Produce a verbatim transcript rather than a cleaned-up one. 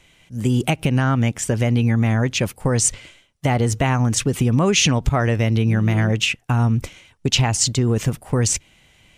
the economics of ending your marriage. Of course, that is balanced with the emotional part of ending your marriage, um, which has to do with, of course,